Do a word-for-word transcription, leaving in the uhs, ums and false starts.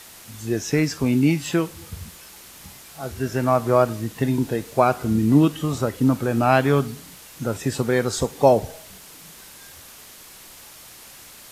dezesseis, com início às dezenove horas e trinta e quatro minutos, aqui no plenário Darcy Sobreira Socol.